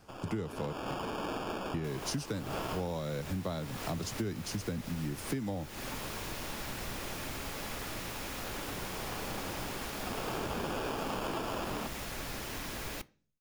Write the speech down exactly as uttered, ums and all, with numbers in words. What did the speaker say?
ambassadør for i Tyskland, hvor øh, han var ambassadør i Tyskland i øh, fem år.